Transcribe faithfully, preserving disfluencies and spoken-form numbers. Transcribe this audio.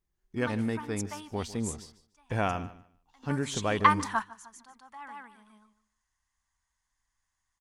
yep. and make things more seamless. Um, hundreds of items.